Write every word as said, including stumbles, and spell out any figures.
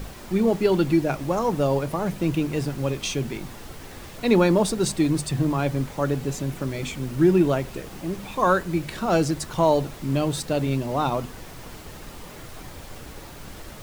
We won't be able to do that well, though, if our thinking isn't what it should be. Anyway, most of the students to whom I've imparted this information really liked it, in part because it's called No Studying Allowed.